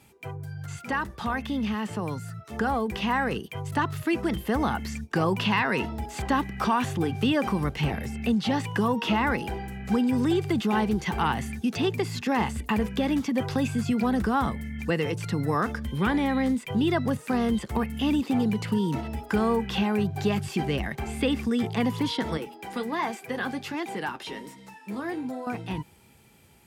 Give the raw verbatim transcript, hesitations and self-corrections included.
Stop parking hassles. Go Carry. Stop frequent fill-ups. Go Carry. Stop costly vehicle repairs and just go Carry. When you leave the driving to us, you take the stress out of getting to the places you want to go. Whether it's to work, run errands, meet up with friends, or anything in between, Go Carry gets you there safely and efficiently for less than other transit options. Learn more and